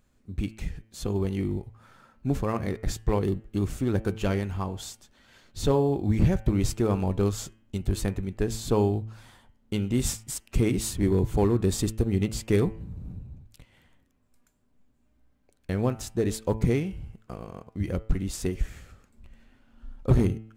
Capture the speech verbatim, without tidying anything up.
big. So when you move around and explore, it, you'll feel like a giant house. So we have to rescale our models into centimeters. So in this case, we will follow the system unit scale. And once that is okay, uh, we are pretty safe. Okay,